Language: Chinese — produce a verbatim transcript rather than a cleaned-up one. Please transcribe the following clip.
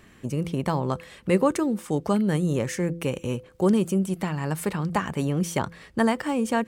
已经提到了，美国政府关门也是给国内经济带来了非常大的影响。那来看一下